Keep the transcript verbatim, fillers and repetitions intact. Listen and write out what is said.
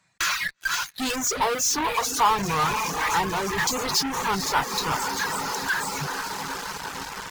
He is also a farmer and a utility contractor.